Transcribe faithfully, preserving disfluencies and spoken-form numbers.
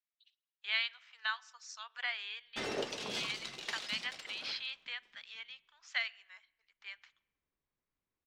E aí no final só sobra ele e ele fica mega triste e tenta. E ele consegue, né? Ele tenta